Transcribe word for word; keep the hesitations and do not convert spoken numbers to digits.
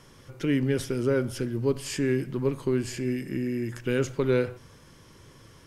Tri mjesne zajednice Ljubotići, Dobrkovići i Knešpolje